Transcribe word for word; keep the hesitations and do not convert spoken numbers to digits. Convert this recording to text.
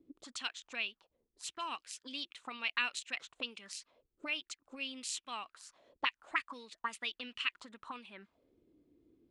to touch Drake. Sparks leaped from my outstretched fingers, great green sparks that crackled as they impacted upon him.